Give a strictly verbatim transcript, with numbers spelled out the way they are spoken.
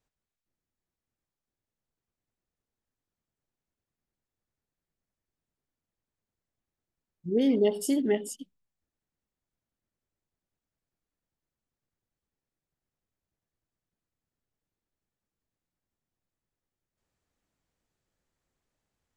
Oui, merci, merci.